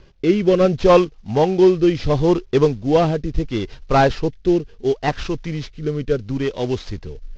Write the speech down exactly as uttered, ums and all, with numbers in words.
এই বনাঞ্চল মঙ্গলদৈ শহর এবং গুয়াহাটি থেকে প্রায় সত্তর ও একশো তিরিশ কিলোমিটার দূরে অবস্থিত